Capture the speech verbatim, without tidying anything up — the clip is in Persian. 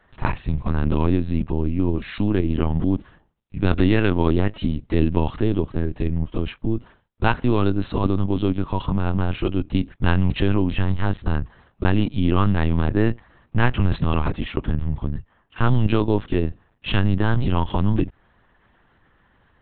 تحسین کننده های زیبایی و شور ایران بود و به یه روایتی دلباخته دختر تیمورتاش بود، وقتی وارد سالن بزرگ کاخ مرمر شد و دید منوچهر و هوشنگ هستن ولی ایران نیومده، نتونست ناراحتیش رو پنهون کنه. همونجا گفت که شنیدم ایران خانم به